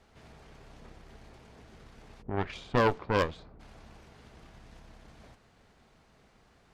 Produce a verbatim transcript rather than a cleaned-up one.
We're so close.